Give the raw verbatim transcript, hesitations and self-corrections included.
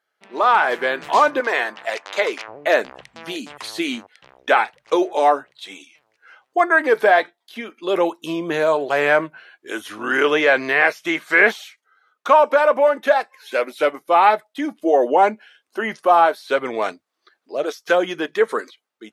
Live and on demand at K N V C dot org. Wondering if that cute little email lamb is really a nasty fish? Call Paddleborn Tech, seven seven five, two four one, three five seven one. Let us tell you the difference between